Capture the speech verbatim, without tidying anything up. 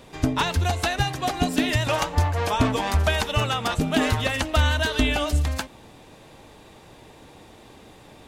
Atroceras por los cielos, para don Pedro la más bella y para Dios.